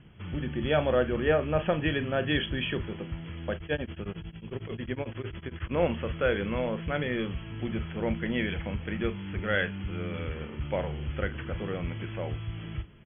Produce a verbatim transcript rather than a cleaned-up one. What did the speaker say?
будет Илья Мародер. Я на самом деле надеюсь, что еще кто-то подтянется. Группа «Бегемот» выступит в новом составе, но с нами будет Ромка Невелев. Он придет, сыграет э, пару треков, которые он написал